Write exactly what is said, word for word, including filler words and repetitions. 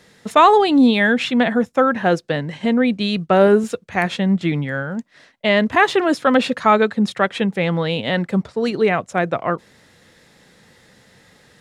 The following year, she met her third husband, Henry D. Buzz Passion Junior And Passion was from a Chicago construction family and completely outside the art